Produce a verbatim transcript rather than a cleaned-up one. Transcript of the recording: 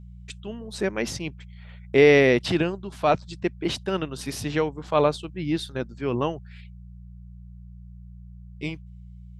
costumam ser mais simples. É, tirando o fato de ter pestana, não sei se você já ouviu falar sobre isso, né, do violão.